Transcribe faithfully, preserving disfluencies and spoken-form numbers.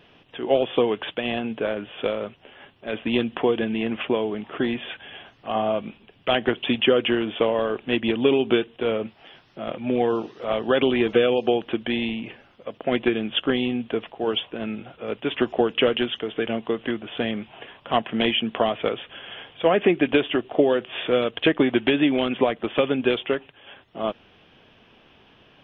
to also expand as uh, as the input and the inflow increase. Um, bankruptcy judges are maybe a little bit uh, uh, more uh, readily available to be appointed and screened, of course, than uh, district court judges, because they don't go through the same confirmation process. So I think the district courts, uh, particularly the busy ones like the Southern District, uh,